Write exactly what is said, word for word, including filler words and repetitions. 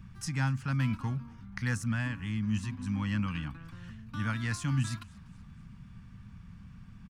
tzigane flamenco, klezmer et musique du Moyen-Orient. Les variations musicales